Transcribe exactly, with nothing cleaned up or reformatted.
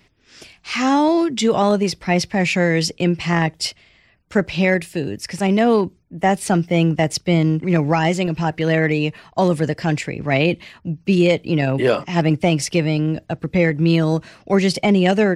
How do all of these price pressures impact prepared foods? Because I know that's something that's been, you know, rising in popularity all over the country, right? Be it, you know, yeah. having Thanksgiving, a prepared meal, or just any other